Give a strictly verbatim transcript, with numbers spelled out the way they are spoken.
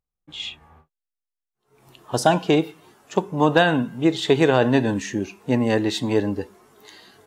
Hasankeyf çok modern bir şehir haline dönüşüyor yeni yerleşim yerinde.